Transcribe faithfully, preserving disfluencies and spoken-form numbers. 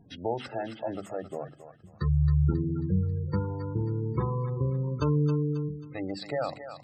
Both hands on the fretboard. Then you scale.